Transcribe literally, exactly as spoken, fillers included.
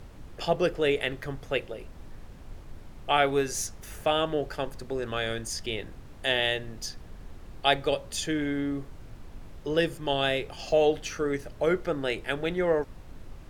publicly and completely. I was far more comfortable in my own skin, and I got to live my whole truth openly. And when you're